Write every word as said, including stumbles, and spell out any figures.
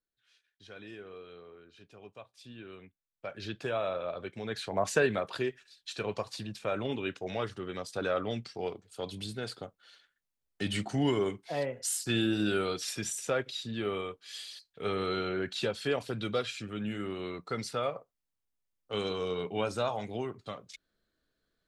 J'allais, euh, j'étais reparti. Euh, bah, j'étais à- avec mon ex sur Marseille, mais après, j'étais reparti vite fait à Londres et pour moi, je devais m'installer à Londres pour, pour faire du business, quoi. Et du coup, euh, Eh, c'est euh, c'est ça qui euh, euh, qui a fait en fait de base, je suis venu euh, comme ça, euh, au hasard, en gros. Enfin,